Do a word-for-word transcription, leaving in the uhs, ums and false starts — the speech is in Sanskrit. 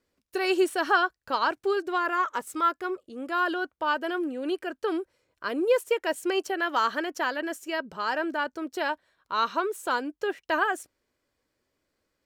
मित्रैः सह कार्पूल् द्वारा अस्माकम् इङ्गालोत्पादनं न्यूनीकर्तुं, अन्यस्य कस्मैचन वाहनचालनस्य भारं दातुं च अहं सन्तुष्टः अस्मि।